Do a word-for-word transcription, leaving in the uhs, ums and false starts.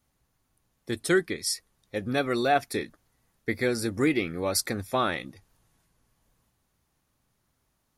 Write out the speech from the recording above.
The turkeys had never left it because the breeding was confined.